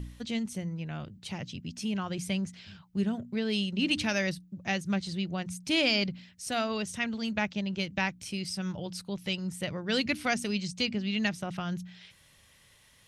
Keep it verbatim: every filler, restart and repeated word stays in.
intelligence and, you know, Chat G P T and all these things, we don't really need each other as, as much as we once did. So it's time to lean back in and get back to some old school things that were really good for us that we just did because we didn't have cell phones.